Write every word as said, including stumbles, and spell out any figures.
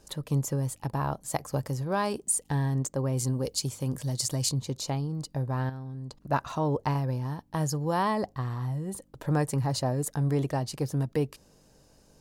talking to us about sex workers' rights and the ways in which he thinks legislation should change around that whole area, as well as promoting her shows. I'm really glad she gives them a big